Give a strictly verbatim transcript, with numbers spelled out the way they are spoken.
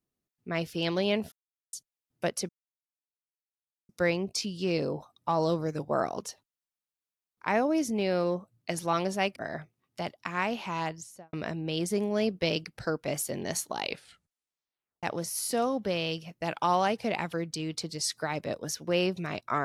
my family and friends, but to bring to you all over the world. I always knew, as long as I could, that I had some amazingly big purpose in this life that was so big that all I could ever do to describe it was wave my arm